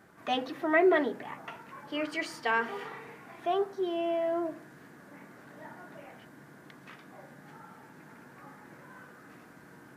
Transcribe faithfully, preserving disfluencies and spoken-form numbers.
Thank you for my money back. Here's your stuff. Thank you.